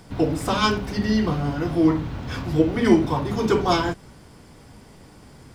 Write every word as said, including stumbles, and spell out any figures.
ผมสร้างที่นี่มานะคุณผมไม่อยู่ก่อนที่คุณจะมา